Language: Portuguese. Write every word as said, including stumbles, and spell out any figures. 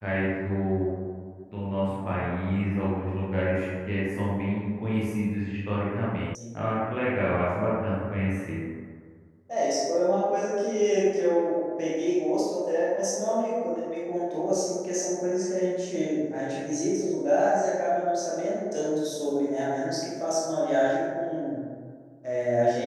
locais do, do nosso país, alguns lugares que são bem conhecidos historicamente. Sim. Ah, que legal, acho bacana conhecer. É, isso foi uma coisa que, que eu peguei gosto até com esse meu amigo, quando ele me contou, assim, porque são coisas que a gente, a gente visita os lugares e acaba não sabendo tanto sobre, né? A menos que faça uma viagem com